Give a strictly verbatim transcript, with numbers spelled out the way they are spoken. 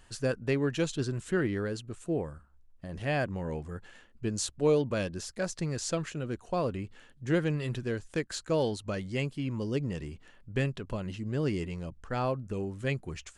was that they were just as inferior as before, and had, moreover, been spoiled by a disgusting assumption of equality driven into their thick skulls by Yankee malignity bent upon humiliating a proud though vanquished